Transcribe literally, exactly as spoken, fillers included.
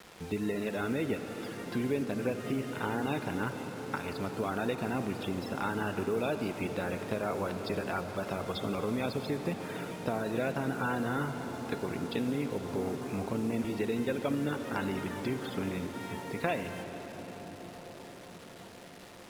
dilleen jedhamee jira. Tuujubeen tan irratti aanaa kana keessumattuu aanaalee kana bulchiinsa aanaa Dodolaatii fi daayirektara waajjira dhaabbataa bosona Oromiyaa subsiifte tajaajilaataan aanaa Xiqur Hincinni obbo Mokonneen jedheen jalqabna Alii Biddiif suniin itti ka'e.